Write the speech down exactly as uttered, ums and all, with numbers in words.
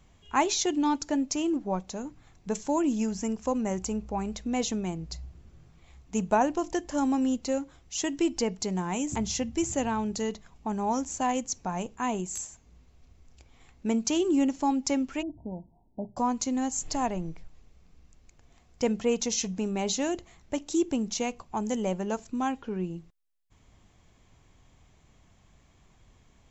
Ice should not contain water before using for melting point measurement. The bulb of the thermometer should be dipped in ice and should be surrounded on all sides by ice. Maintain uniform temperature by continuous stirring. Temperature should be measured by keeping check on the level of mercury.